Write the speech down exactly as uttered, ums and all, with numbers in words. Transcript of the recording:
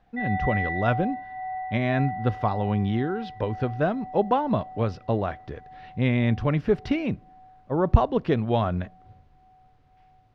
in twenty eleven. And the following years, both of them, Obama was elected. In twenty fifteen, a Republican won